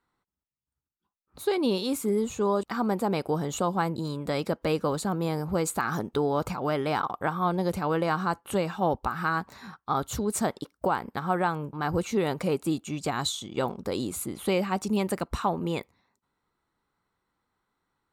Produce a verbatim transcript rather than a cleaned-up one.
所以你的意思是说，他们在美国很受欢迎的一个 bagel 上面会撒很多调味料，然后那个调味料它最后把它呃出成一罐，然后让买回去的人可以自己居家使用的意思。所以他今天这个泡面